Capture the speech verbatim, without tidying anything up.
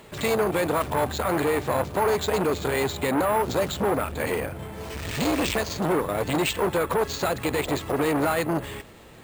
Und Ventraprox Angriff auf Pollux Industries genau sechs Monate her. Die geschätzten Hörer, die nicht unter Kurzzeitgedächtnisproblemen leiden,